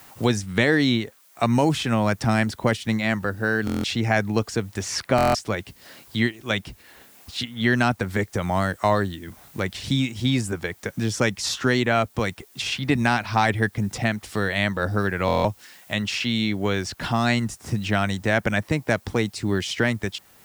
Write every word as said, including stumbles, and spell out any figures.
was very emotional at times, questioning Amber Heard. She had looks of disgust, like you're like she, you're not the victim, are are you? Like he he's the victim. Just like straight up, like she did not hide her contempt for Amber Heard at all, and she was kind to Johnny Depp, and I think that played to her strength that she